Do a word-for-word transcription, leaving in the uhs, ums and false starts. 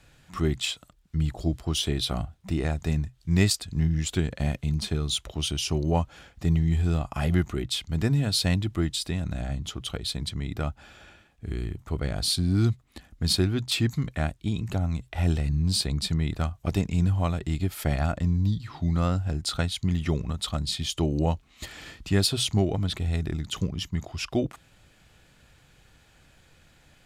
Bridge mikroprocessor. Det er den næst nyeste af Intels processorer. Den nye hedder Ivy Bridge. Men den her Sandy Bridge, den er en to til tre centimeter øh, på hver side. Men selve chippen er en gange halvanden centimeter, og den indeholder ikke færre end ni hundrede og halvtreds millioner transistorer. De er så små, at man skal have et elektronisk mikroskop